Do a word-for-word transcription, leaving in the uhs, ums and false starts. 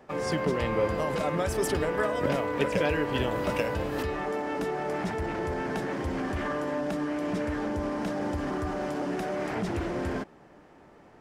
Super Rainbow. Oh, am I supposed to remember all of it? No, it's okay. Better if you don't. Okay.